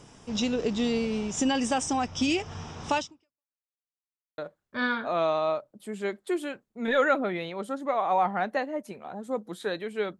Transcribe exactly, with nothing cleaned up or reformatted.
de, de sinalização aqui faz com que嗯呃就是就是没有任何原因。我说是不是网上戴太紧了？他说不是，就是